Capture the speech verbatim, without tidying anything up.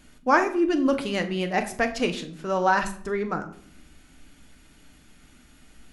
Why have you been looking at me in expectation for the last three months?